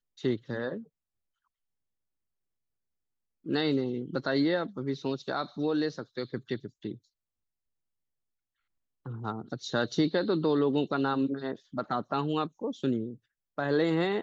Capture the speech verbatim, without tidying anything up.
ठीक है। नहीं नहीं, बताइए आप, अभी सोच के आप वो ले सकते हो, फिफ्टी फिफ्टी। हाँ अच्छा ठीक है, तो दो लोगों का नाम मैं बताता हूँ आपको, सुनिए। पहले हैं